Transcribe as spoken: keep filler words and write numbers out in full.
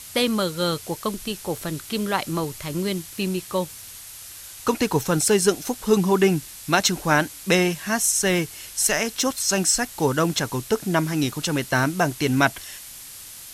tê em giê của Công ty Cổ phần Kim loại Màu Thái Nguyên Vimico. Công ty Cổ phần Xây dựng Phúc Hưng Holding, mã chứng khoán bê hát xê sẽ chốt danh sách cổ đông trả cổ tức năm hai không một tám bằng tiền mặt